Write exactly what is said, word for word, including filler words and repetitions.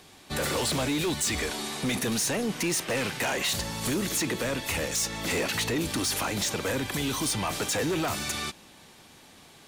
Der Rosmarie Luziger mit dem Sentis Berggeist. Würziger Bergkäse, hergestellt aus feinster Bergmilch aus dem Appenzellerland.